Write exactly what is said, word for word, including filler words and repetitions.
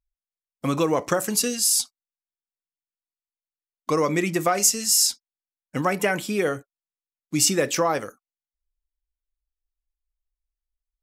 And we go to our preferences, go to our MIDI devices, and right down here, we see that driver.